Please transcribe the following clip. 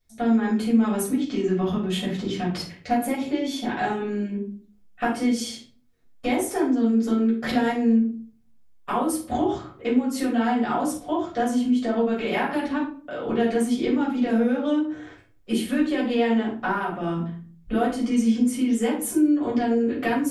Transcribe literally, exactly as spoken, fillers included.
Bei meinem Thema, was mich diese Woche beschäftigt hat. Tatsächlich ähm, hatte ich gestern so, einen- so einen kleinen Ausbruch, emotionalen Ausbruch, dass ich mich darüber geärgert habe äh, oder dass ich immer wieder höre, ich würde ja gerne, aber Leute, die sich ein Ziel setzen und dann ganz